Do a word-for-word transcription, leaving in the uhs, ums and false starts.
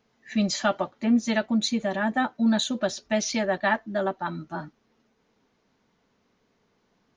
Fins fa poc temps era considerada una subespècie de gat de la pampa.